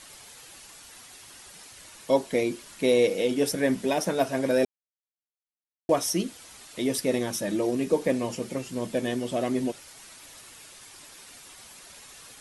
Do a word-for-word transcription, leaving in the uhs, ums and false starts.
Ok, que ellos reemplazan la sangre del o así, ellos quieren hacer. Lo único que nosotros no tenemos ahora mismo.